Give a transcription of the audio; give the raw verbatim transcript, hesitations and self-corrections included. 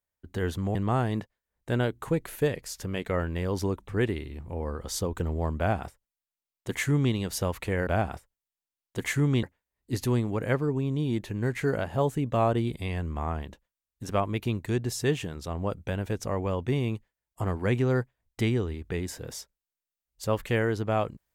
There's more in mind than a quick fix to make our nails look pretty or a soak in a warm bath. The true meaning of self-care bath. The true meaning is doing whatever we need to nurture a healthy body and mind. It's about making good decisions on what benefits our well-being on a regular, daily basis. Self-care is about